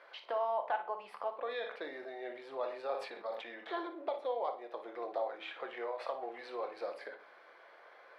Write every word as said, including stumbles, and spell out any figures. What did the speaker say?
Czy to targowisko? Projekty, jedynie wizualizacje bardziej, ale bardzo ładnie to wyglądało, jeśli chodzi o samą wizualizację.